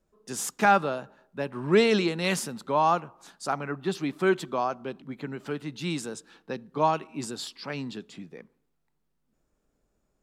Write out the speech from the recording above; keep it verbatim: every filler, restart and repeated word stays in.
discover that really, in essence, God, so I'm going to just refer to God, but we can refer to Jesus, that God is a stranger to them.